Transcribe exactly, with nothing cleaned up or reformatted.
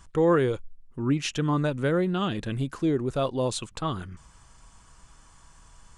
Doria reached him on that very night, and he cleared without loss of time.